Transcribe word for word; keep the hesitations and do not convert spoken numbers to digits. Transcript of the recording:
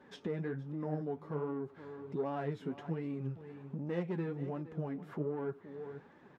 standard normal curve lies between negative one point four